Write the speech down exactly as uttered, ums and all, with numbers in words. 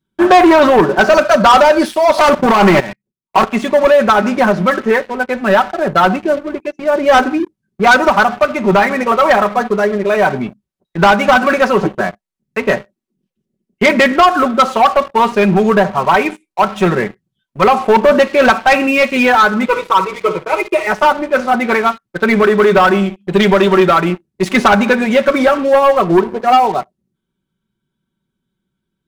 Hundred years old, ऐसा लगता है दादाजी सौ साल पुराने हैं। और किसी को बोले दादी के हस्बैंड थे तो लगे मजाक कर रहे, दादी के हस्बैंड कैसे यार, ये आदमी ये आदमी तो हड़प्पा की खुदाई में निकला था, वो हड़प्पा की खुदाई में निकला ये आदमी, दादी का हस्बैंड कैसे हो सकता है? ठीक है, he did not look the sort of person who would have a wife or children। बोला फोटो देख के लगता ही नहीं है कि ये आदमी कभी शादी भी कर सकता है। अरे क्या ऐसा आदमी कैसे शादी करेगा, इतनी बड़ी बड़ी दाढ़ी, इतनी बड़ी बड़ी दाढ़ी, इसकी शादी कभी, ये कभी यंग हुआ होगा, घोड़ी पे चढ़ा होगा।